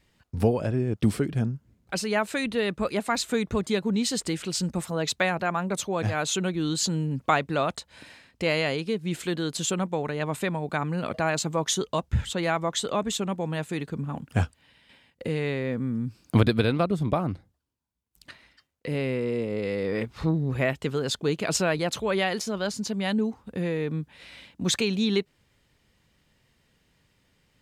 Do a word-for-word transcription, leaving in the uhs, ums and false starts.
Hvor er det, du er født henne? Altså, jeg er, født på, jeg er faktisk født på Diakonissestiftelsen på Frederiksberg. Der er mange, der tror, at jeg er sønderjyde sådan by blood. Det er jeg ikke. Vi flyttede til Sønderborg, da jeg var fem år gammel, og der er jeg så vokset op. Så jeg er vokset op i Sønderborg, men jeg er født i København. Ja. Øhm, Hvordan var du som barn? Øh, puha, det ved jeg sgu ikke. Altså, jeg tror, jeg altid har været sådan, som jeg er nu. Øh, måske lige lidt